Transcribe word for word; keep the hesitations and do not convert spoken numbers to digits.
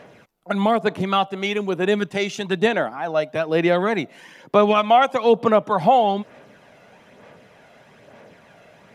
And Martha came out to meet him with an invitation to dinner. I like that lady already. But when Martha opened up her home,